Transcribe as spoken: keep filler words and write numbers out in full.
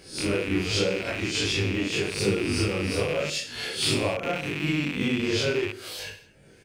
mediów, że takie przedsięwzięcie chce zrealizować w Suwałkach i, i jeżeli